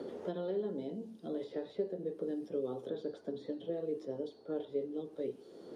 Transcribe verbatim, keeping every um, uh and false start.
Paral·lelament, a la xarxa també podem trobar altres extensions realitzades per gent del país.